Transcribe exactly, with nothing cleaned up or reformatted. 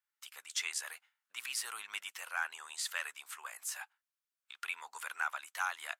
tattica di Cesare, divisero il Mediterraneo in sfere di influenza. Il primo governava l'Italia